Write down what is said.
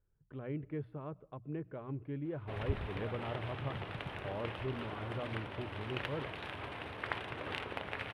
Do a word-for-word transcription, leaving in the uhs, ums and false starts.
client کے ساتھ اپنے کام کے لیے ہوائی قلعے بنا رہا تھا اور پھر معاہدہ منسوخ ہونے پر